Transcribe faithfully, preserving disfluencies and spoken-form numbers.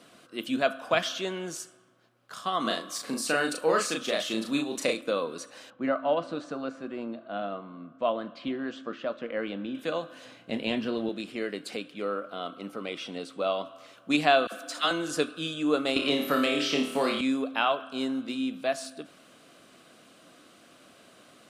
If you have questions, comments, concerns, or suggestions, we will take those. We are also soliciting um, volunteers for Shelter Area Meadville, and Angela will be here to take your um, information as well. We have tons of E U M A information for you out in the vestibule.